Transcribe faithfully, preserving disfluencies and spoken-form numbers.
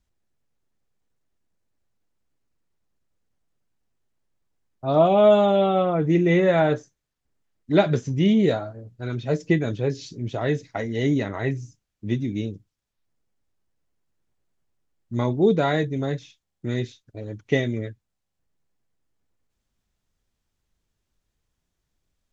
اه دي اللي هي. لا بس دي انا مش عايز كده، مش عايز مش عايز حقيقية، انا عايز فيديو جيم. موجود عادي، ماشي ماشي، آه، بكام يعني؟